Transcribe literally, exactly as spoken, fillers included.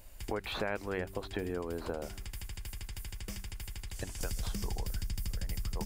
which sadly F L Studio is uh, infamous for, for any pro